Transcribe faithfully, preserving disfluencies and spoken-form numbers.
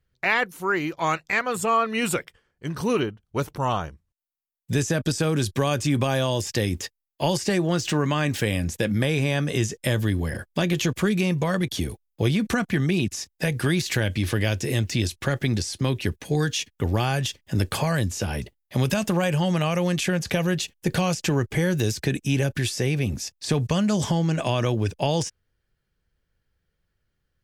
ad-free on Amazon Music, included with Prime. This episode is brought to you by Allstate. Allstate wants to remind fans that mayhem is everywhere, like at your pregame barbecue. While you prep your meats, that grease trap you forgot to empty is prepping to smoke your porch, garage, and the car inside. And without the right home and auto insurance coverage, the cost to repair this could eat up your savings. So bundle home and auto with Allstate.